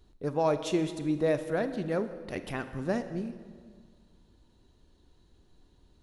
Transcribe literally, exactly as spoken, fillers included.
If I choose to be their friend, you know, they can't prevent me.